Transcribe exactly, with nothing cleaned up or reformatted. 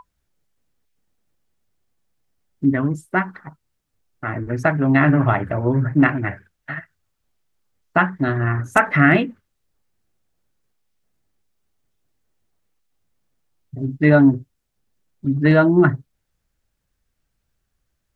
Giống sắc, phải với sắc giống ngã nó hỏi câu nặng này. Sắc là sắc thái. Dương, dương mà